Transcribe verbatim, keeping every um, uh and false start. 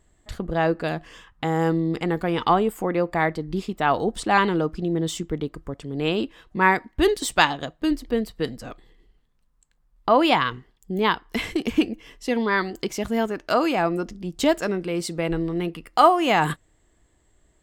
gebruiken. Um, en dan kan je al je voordeelkaarten digitaal opslaan. Dan loop je niet met een super dikke portemonnee. Maar punten sparen. Punten, punten, punten. Oh ja. Ja, zeg maar, ik zeg de hele tijd oh ja, omdat ik die chat aan het lezen ben. En dan denk ik, oh ja.